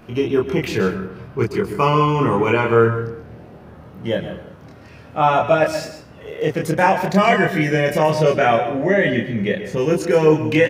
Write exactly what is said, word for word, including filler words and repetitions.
to get your picture with your phone or whatever. Yeah. Uh, but if it's about photography, then it's also about where you can get. So let's go get